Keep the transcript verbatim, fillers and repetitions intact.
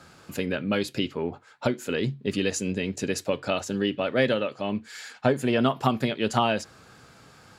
Something that most people, hopefully, if you're listening to this podcast and read bike radar dot com, hopefully you're not pumping up your tires.